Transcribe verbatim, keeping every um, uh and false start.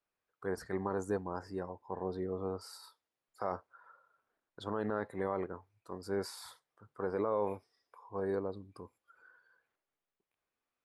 Pero es que el mar es demasiado corrosivo, es- o sea, eso no hay nada que le valga. Entonces, pues, por ese lado, jodido el asunto.